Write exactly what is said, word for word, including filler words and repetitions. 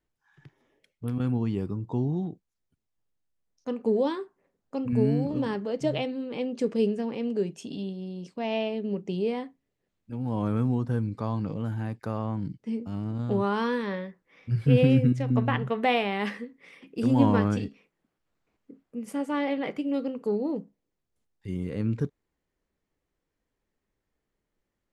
Mới mới mua về con cú. Con cú á? Con Ừ, cú mà bữa trước em em chụp hình xong em gửi chị khoe một tí á. đúng rồi, mới mua thêm một con nữa là hai con. Thế- Ờ. Ủa à? Ê, cho có bạn có bè à? Ý Đúng nhưng mà rồi, chị sao sao em lại thích nuôi con cú? thì em thích